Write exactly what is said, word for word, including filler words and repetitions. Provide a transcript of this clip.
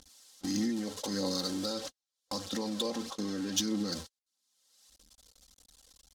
июнь окуяларында патрондор көп эле жүргөн.